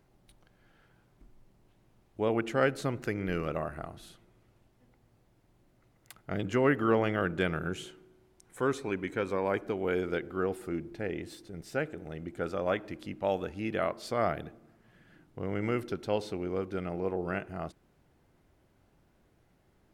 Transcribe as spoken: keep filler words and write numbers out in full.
Well, we tried something new at our house. I enjoy grilling our dinners, firstly because I like the way that grill food tastes, and secondly because I like to keep all the heat outside. When we moved to Tulsa, we lived in a little rent house.